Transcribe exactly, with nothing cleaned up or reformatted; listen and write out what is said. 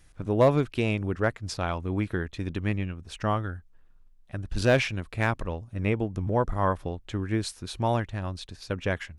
For the love of gain would reconcile the weaker to the dominion of the stronger, and the possession of capital enabled the more powerful to reduce the smaller towns to subjection.